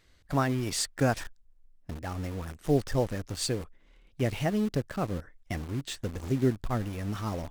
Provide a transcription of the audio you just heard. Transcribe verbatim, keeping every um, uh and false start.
Come on, ye scut! And down they went, full tilt at the Sioux, yet heading to cover and reach the beleaguered party in the hollow.